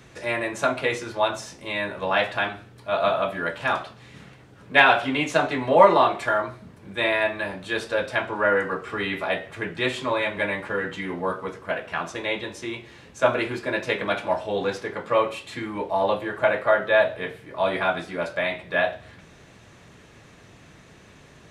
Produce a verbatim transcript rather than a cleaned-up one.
and in some cases once in the lifetime uh, of your account. Now, if you need something more long-term than just a temporary reprieve, I traditionally am going to encourage you to work with a credit counseling agency, somebody who's going to take a much more holistic approach to all of your credit card debt if all you have is U S bank debt.